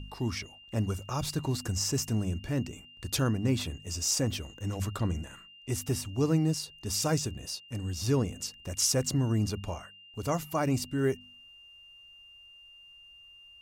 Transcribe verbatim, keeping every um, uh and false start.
crucial. And with obstacles consistently impending, determination is essential in overcoming them. It's this willingness, decisiveness, and resilience that sets Marines apart. With our fighting spirit,